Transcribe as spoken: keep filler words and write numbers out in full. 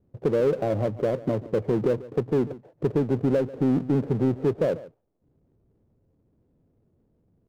Today I have got my special guest, Patrick. Patrick, would you like to introduce yourself?